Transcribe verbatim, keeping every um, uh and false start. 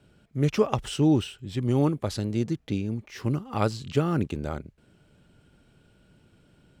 مےٚ چھ افسوس ز میون پسندیدٕ ٹیم چھنہٕ از جان گنٛدان۔